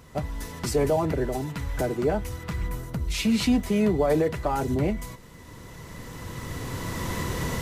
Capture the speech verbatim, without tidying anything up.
ज़ेडॉन radon कर दिया। शीशी थी वायलेट कार में,